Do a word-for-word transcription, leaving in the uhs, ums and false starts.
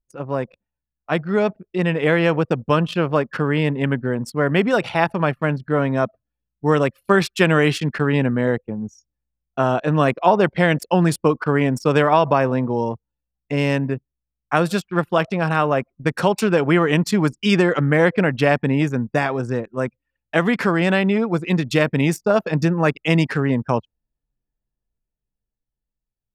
of, like I grew up in an area with a bunch of, like, Korean immigrants where maybe, like, half of my friends growing up were, like, first generation Korean Americans, uh, and, like, all their parents only spoke Korean, so they were all bilingual, and I was just reflecting on how, like, the culture that we were into was either American or Japanese, and that was it. Like, every Korean I knew was into Japanese stuff and didn't like any Korean culture.